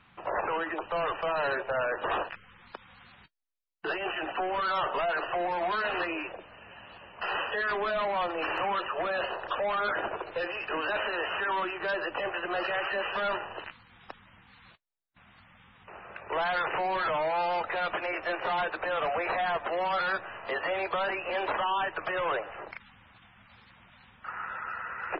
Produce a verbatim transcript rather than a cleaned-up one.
So we can start fire attack. Engine four, not ladder four. We're in the stairwell on the northwest corner. Have you, was that the stairwell you guys attempted to make access from? Ladder four to all companies inside the building. We have water. Is anybody inside the building?